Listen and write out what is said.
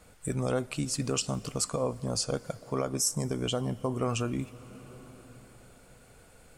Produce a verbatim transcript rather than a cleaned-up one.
Jednoręki z widoczną troską o wniosek, a kulawiec z niedowierzaniem pogrążyli